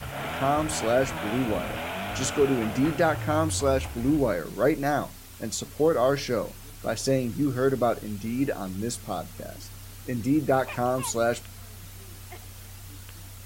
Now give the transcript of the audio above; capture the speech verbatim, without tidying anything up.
com slash Blue Wire. Just go to Indeed.com slash Blue Wire right now and support our show by saying you heard about Indeed on this podcast. Indeed.com slash